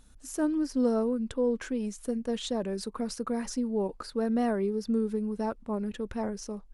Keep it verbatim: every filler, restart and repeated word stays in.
The sun was low and tall trees sent their shadows across the grassy walks where Mary was moving without bonnet or parasol.